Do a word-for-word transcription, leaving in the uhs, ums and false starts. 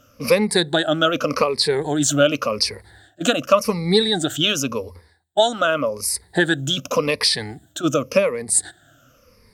invented by American culture or Israeli culture. Again, it comes from millions of years ago. All mammals have a deep connection to their parents.